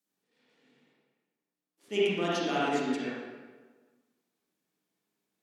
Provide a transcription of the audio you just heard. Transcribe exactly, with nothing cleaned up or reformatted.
Think much about his return.